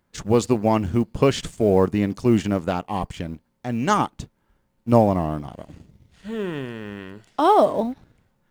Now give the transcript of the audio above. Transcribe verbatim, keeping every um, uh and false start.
was the one who pushed for the inclusion of that option and not Nolan Arenado. Hmm. Oh.